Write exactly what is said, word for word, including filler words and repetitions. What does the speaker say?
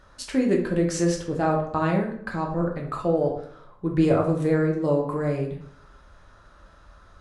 Industry that could exist without iron, copper, and coal would be of a very low grade.